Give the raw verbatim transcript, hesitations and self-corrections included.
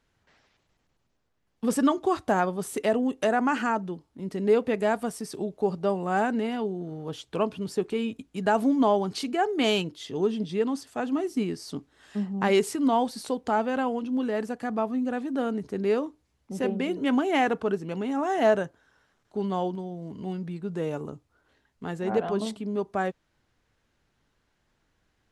Você não cortava, você era, um- era amarrado, entendeu? Pegava assim, o cordão lá, né? O, as trompas, não sei o quê, e, e dava um nó. Antigamente, hoje em dia não se faz mais isso. Aí Uhum, esse nó se soltava, era onde mulheres acabavam engravidando, entendeu? Isso é bem. entendi. Minha mãe era, por exemplo, minha mãe ela era com nó no, no umbigo dela. Mas aí depois Caramba. que meu pai